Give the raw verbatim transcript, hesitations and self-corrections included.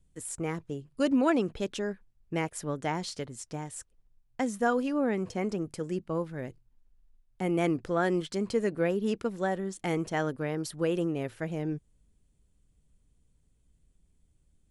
The snappy, "Good morning, pitcher." Maxwell dashed at his desk, as though he were intending to leap over it, and then plunged into the great heap of letters and telegrams waiting there for him.